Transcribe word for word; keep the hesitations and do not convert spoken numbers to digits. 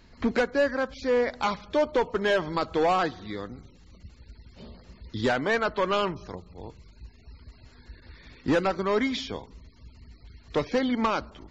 που κατέγραψε αυτό το πνεύμα το Άγιον για μένα τον άνθρωπο, για να γνωρίσω το θέλημά του,